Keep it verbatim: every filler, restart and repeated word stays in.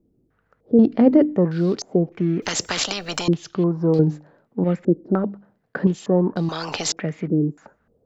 He added that road safety, especially within school zones, was the top concern among his residents.